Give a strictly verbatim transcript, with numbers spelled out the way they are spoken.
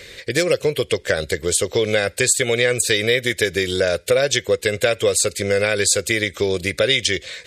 Ed è un racconto toccante questo, con testimonianze inedite del tragico attentato al settimanale satirico di Parigi.